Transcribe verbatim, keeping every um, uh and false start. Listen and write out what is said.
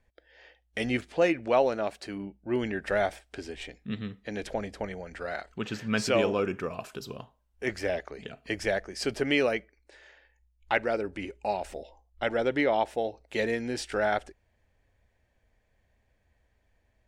and you've played well enough to ruin your draft position mm-hmm. in the twenty twenty-one draft. Which is meant so, to be a loaded draft as well. Exactly. Yeah. Exactly. So to me, like, I'd rather be awful. I'd rather be awful, get in this draft,